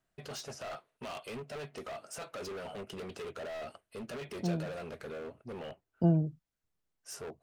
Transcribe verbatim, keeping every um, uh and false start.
としてさ、まあエンタメっていうか、サッカー自分は本気で見てるから、エンタメって言っちゃうとあれなんだけど、でも、うん。そう、